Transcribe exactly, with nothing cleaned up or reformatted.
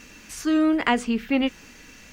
Soon as he finished